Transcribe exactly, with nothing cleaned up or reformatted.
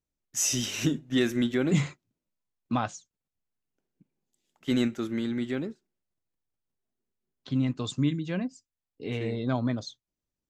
Sí, diez millones, Más. quinientos mil millones. ¿Quinientos mil millones? Sí. Eh, no, menos.